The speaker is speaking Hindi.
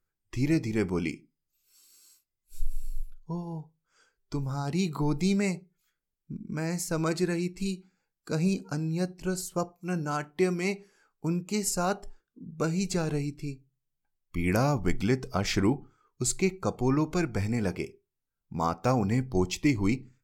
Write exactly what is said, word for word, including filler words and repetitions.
धीरे धीरे बोली, ओ तुम्हारी गोदी में। मैं समझ रही थी कहीं अन्यत्र स्वप्न नाट्य में उनके साथ बही जा रही थी। पीड़ा विगलित अश्रु उसके कपोलों पर बहने लगे। माता उन्हें पोंछती हुई